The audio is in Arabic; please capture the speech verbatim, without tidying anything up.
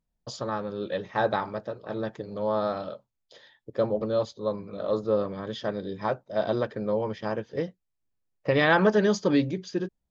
أصلا عن الإلحاد عامة، قال لك إن هو كام أغنية أصلا، قصدي معلش عن الإلحاد، قال لك إن هو مش عارف إيه. كان يعني عامة يا اسطى بيجيب سيرة